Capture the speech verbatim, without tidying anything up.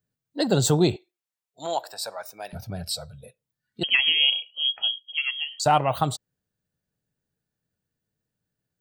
نقدر نسويه مو وقتها سبعة ثمانية أو ثمانية تسعة بالليل الساعة أربعة خمسة